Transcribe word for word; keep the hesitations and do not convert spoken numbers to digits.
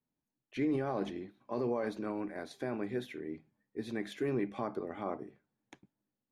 Genealogy, otherwise known as family history, is an extremely popular hobby.